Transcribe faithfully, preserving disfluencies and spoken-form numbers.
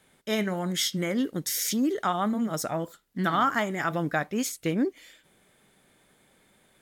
enorm schnell und viel Ahnung, also auch mhm. nah eine Avantgardistin.